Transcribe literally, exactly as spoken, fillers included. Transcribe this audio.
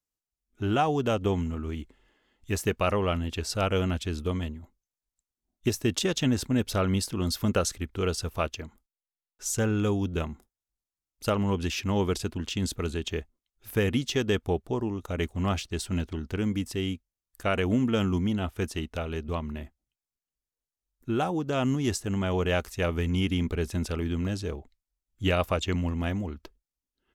Lauda Domnului este parola necesară în acest domeniu. Este ceea ce ne spune psalmistul în Sfânta Scriptură să facem. Să-L lăudăm. Psalmul optzeci și nouă, versetul cincisprezece. Ferice de poporul care cunoaște sunetul trâmbiței, care umblă în lumina feței tale, Doamne. Lauda nu este numai o reacție a venirii în prezența lui Dumnezeu. Ea face mult mai mult.